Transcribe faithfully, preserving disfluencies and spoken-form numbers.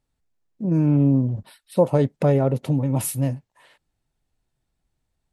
うん、そらいっぱいあると思いますね。